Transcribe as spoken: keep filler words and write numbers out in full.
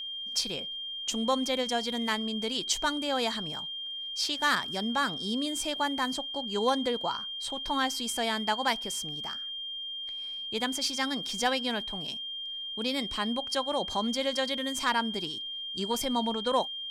칠 일 중범죄를 저지른 난민들이 추방되어야 하며 시가 연방 이민세관 단속국 요원들과 소통할 수 있어야 한다고 밝혔습니다. 에담스 시장은 기자회견을 통해 우리는 반복적으로 범죄를 저지르는 사람들이 이곳에 머무르도록